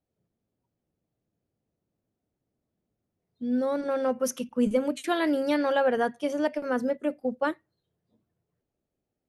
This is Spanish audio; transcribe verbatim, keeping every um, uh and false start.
No, no, no, pues que cuide mucho a la niña, ¿no? La verdad que esa es la que más me preocupa.